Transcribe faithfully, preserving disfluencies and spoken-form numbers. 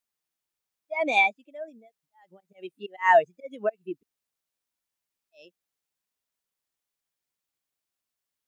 Dumbass, you can only milk the dog once every few hours. It doesn't work if you... Okay.